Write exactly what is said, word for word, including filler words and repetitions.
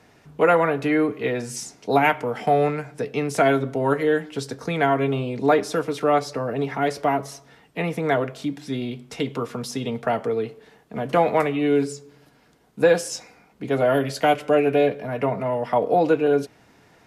What I want to do is lap or hone the inside of the bore here just to clean out any light surface rust or any high spots, anything that would keep the taper from seating properly. And I don't want to use this because I already Scotch-Brited it and I don't know how old it is.